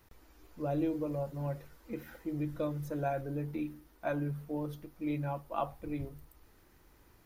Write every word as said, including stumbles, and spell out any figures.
Valuable or not, if he becomes a liability, I'll be forced to clean up after you.